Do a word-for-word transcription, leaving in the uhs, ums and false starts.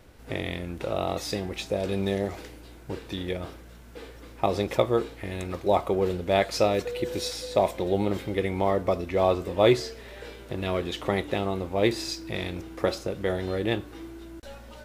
and uh, sandwich that in there with the uh, housing cover and a block of wood in the back side to keep this soft aluminum from getting marred by the jaws of the vise. And now I just crank down on the vise and press that bearing right in.